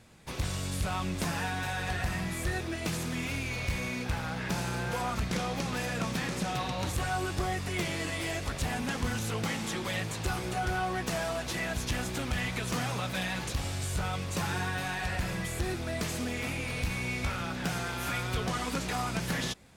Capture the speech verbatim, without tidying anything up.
Sometimes it makes me uh, wanna go a little mental. Celebrate the idiot, pretend that we're so into it. Dumb down our intelligence just to make us relevant. Sometimes it makes me uh, think the world has gone official.